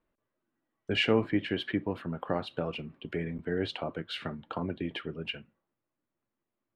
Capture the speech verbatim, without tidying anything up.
The show features people from across Belgium debating various topics from comedy to religion.